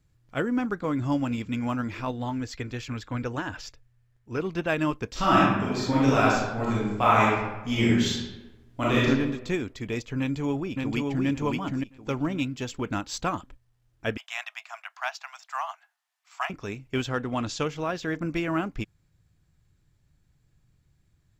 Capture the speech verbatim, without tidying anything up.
I remember going home one evening wondering how long this condition was going to last. Little did I know at the time it was going to last more than five years. One day turned into two, two days turned into a week, a week turned into a month. The ringing just would not stop. I began to become depressed and withdrawn. Frankly, it was hard to want to socialize or even be around people.